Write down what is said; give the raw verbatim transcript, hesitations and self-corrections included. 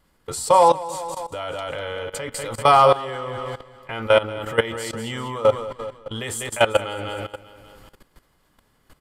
the salt that uh, takes a value and then creates new uh, list element